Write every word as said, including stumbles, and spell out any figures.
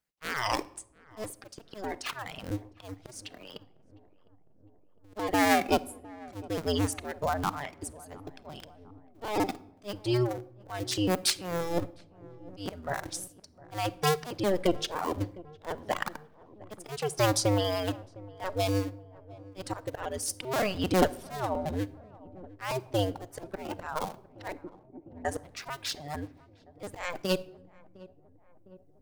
at this particular time in history. Whether it's completely historical or not is beside the point. But they do want you to be immersed. And I think they do a good job of that. It's interesting to me that when they talk about a story, you do a film. I think what's so great about art as an attraction is that they